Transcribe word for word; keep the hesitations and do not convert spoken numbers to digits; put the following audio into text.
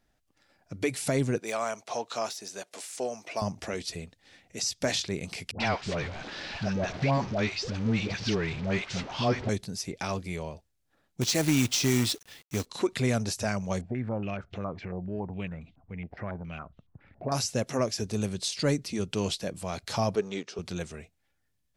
A big favourite at the Iron Podcast is their Perform Plant Protein, especially in cacao flavour, and their plant-based omega three made from high-potency algae oil. Whichever you choose, you'll quickly understand why Vivo Life products are award-winning when you try them out. Plus, their products are delivered straight to your doorstep via carbon-neutral delivery.